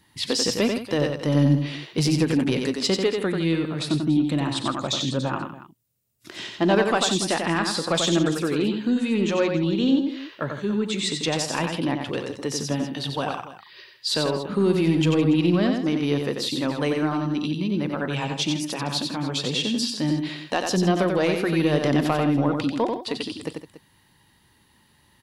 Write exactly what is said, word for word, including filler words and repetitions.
specific that then is either going to be a good tidbit for you or something you can ask more questions about. Another questions to ask, so question number three, who have you enjoyed meeting or who would you suggest I connect with at this event as well? So who have you enjoyed meeting with? Maybe if it's, you know, later on in the evening, they've already had a chance to have some conversations, then that's another way for you to identify more people to keep the